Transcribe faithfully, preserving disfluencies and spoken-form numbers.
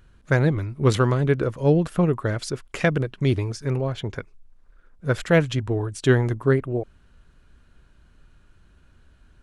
Van Emmon was reminded of old photographs of cabinet meetings in Washington, of strategy boards during the Great War.